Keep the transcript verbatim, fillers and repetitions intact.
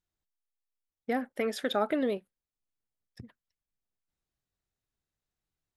Yeah, thanks for talking to me.